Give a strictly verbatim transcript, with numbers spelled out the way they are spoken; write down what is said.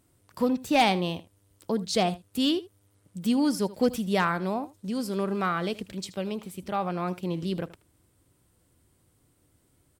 contiene oggetti di uso quotidiano, di uso normale, che principalmente si trovano anche nel libro